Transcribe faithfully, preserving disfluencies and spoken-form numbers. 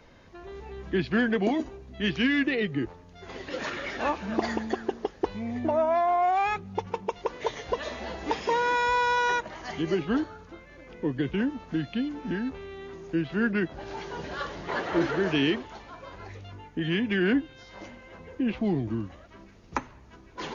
Ich will eine Mut, ich will eine Inge. Ich will, und das ist, ich will, ich will eine, ich will eine Inge. Ich will eine Inge. Ich will eine Inge.